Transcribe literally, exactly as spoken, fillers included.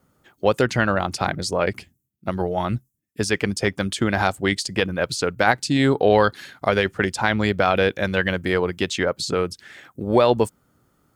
what their turnaround time is like, number one. Is it going to take them two and a half weeks to get an episode back to you, or are they pretty timely about it and they're going to be able to get you episodes well before